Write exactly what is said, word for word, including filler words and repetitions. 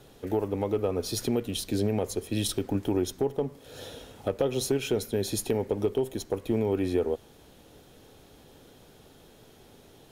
города Магадана систематически заниматься физической культурой и спортом, а также совершенствование системы подготовки спортивного резерва.